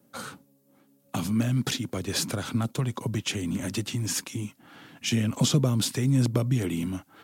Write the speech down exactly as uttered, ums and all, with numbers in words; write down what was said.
A v mém případě strach natolik obyčejný a dětinský, že jen osobám stejně zbabělým